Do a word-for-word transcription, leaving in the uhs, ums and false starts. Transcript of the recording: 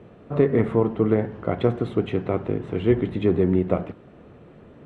toate eforturile ca această societate să-și recâștige demnitatea.